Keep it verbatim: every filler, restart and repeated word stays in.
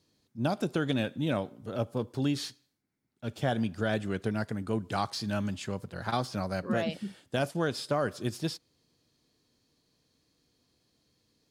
Not that they're going to, you know, a, a police academy graduate, they're not going to go doxing them and show up at their house and all that. Right. But that's where it starts. It's just